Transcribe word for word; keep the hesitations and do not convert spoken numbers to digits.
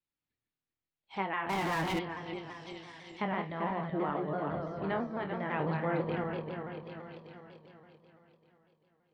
Had I, had I, had I known who I was, you know, and that I was worthy.